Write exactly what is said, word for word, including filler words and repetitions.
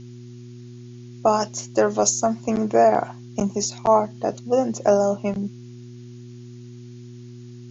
But there was something there in his heart that wouldn't allow him.